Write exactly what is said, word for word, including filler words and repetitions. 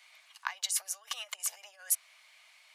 I just was looking at these videos.